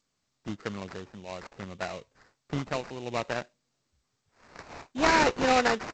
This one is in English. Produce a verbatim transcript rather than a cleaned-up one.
decriminalization laws came about. Can you tell us a little about that? Yeah, you know, and I've